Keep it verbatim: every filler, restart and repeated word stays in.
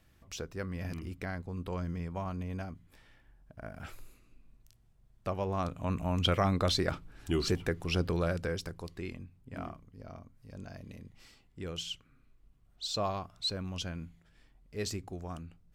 lapset ja miehet mm. ikään kuin toimii vaan niinä, äh, tavallaan on, on se rankasia Just. sitten, kun se tulee töistä kotiin ja, mm. ja, ja näin, niin jos saa semmoisen esikuvan